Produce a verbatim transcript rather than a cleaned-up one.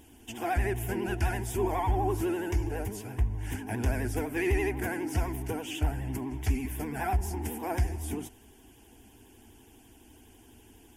Streit findet ein Zuhause in der Zeit. Ein leiser Weg, ein sanfter Schein, um tief im Herzen frei zu sein.